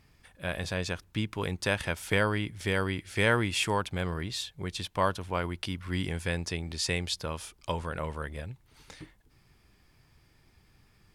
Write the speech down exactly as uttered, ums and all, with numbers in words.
Uh, en zij zegt, people in tech have very, very, very short memories, which is part of why we keep reinventing the same stuff over and over again.